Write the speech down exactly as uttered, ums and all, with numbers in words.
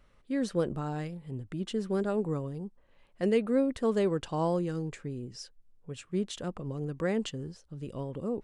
Years went by, and the beeches went on growing, and they grew till they were tall young trees, which reached up among the branches of the old oak.